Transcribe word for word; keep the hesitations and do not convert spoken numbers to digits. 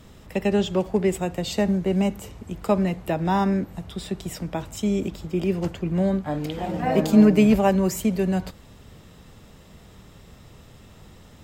Qu'Akadosh Baruch Hu Bezrat Hashem Bemet Yikom Net Damam à tous ceux qui sont partis et qui délivrent tout le monde. Amen. Et qui nous délivre à nous aussi de notre